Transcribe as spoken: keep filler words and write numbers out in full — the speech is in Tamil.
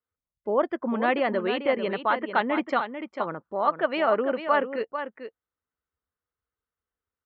போறதுக்கு முன்னாடி அந்த வெயிட்டர் என்ன பார்த்து கண்ணடிச்சான். அவனை பார்க்கவே அருவருப்பா இருக்கு.